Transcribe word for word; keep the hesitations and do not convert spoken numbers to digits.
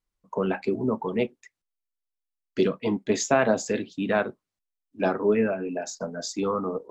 con las que uno conecte. Pero empezar a hacer girar la rueda de la sanación o